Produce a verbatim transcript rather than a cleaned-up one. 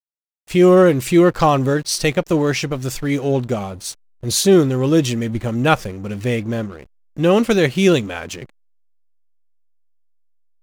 Fewer and fewer converts take up the worship of the three old gods, and soon the religion may become nothing but a vague memory. Known for their healing magic,